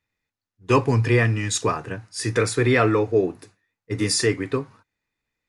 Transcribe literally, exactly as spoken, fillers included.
Dopo un triennio in squadra, si trasferì allo Odd ed in seguito